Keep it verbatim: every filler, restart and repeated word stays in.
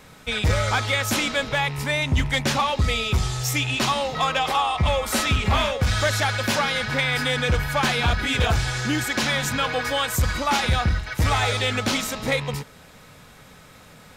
I guess even back then you can call me C E O of the R O C, ho. Fresh out the frying pan into the fire. I be the music biz number one supplier. Fly it in a piece of paper.